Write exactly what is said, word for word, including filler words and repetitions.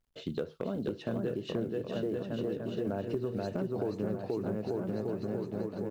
yaşayacağız falan. Geçen de geçen de geçen de merkez ofisten koordinat koordinat koordinat koordinat